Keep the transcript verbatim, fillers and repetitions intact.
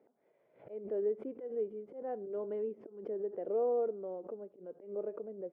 Entonces, si te soy sincera, no me he visto muchas de terror, no, como que no tengo recomendaciones